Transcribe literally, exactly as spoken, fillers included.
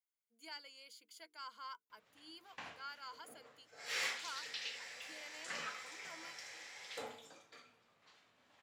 विद्यालये शिक्षकाः अतीव उदाराः सन्ति, तथा अध्ययने